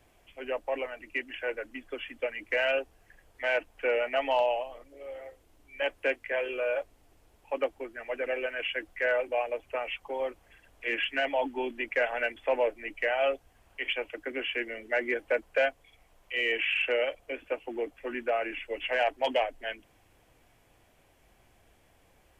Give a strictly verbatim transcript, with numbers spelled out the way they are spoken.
hogy a parlamenti képviseletet biztosítani kell, mert nem a nettekkel hadakozni a magyar ellenesekkel választáskor, és nem aggódni kell, hanem szavazni kell, és ezt a közösségünk megértette, és összefogott, szolidáris volt, saját magát ment